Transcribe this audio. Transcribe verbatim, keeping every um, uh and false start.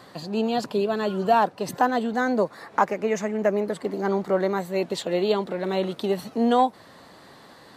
Las líneas que iban a ayudar, que están ayudando a que aquellos ayuntamientos que tengan un problema de tesorería, un problema de liquidez, no